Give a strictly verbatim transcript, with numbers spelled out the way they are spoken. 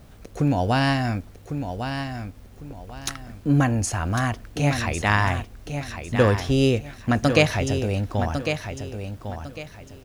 คุณหมอว่าคุณหมอว่าคุณหมอว่ามันสามารถแก้ไขได้แก้ไขได้โดยที่มันต้องแก้ไขจากตัวเองก่อนมันต้องแก้ไขจากตัวเองก่อน